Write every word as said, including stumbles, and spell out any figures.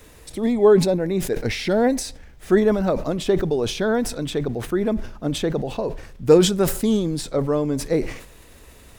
Three words underneath it: assurance, freedom, and hope. Unshakable assurance, unshakable freedom, unshakable hope. Those are the themes of Romans eight.